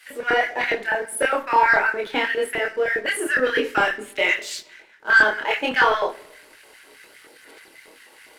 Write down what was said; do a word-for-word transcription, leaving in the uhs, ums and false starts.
is what I have done so far on the Canada sampler. This is a really fun stitch. Um, I think I'll